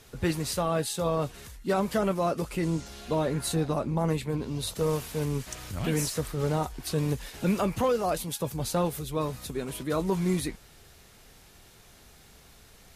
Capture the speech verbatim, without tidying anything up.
a business side. So yeah, I'm kind of like looking like into like management and stuff, and nice. doing stuff with an act, and, and and probably like some stuff myself as well. To be honest with you, I love music.